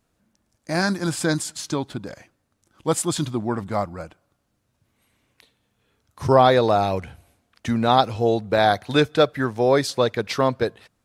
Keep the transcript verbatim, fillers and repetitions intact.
and in a sense, still today. Let's listen to the Word of God read. Cry aloud. Do not hold back. Lift up your voice like a trumpet.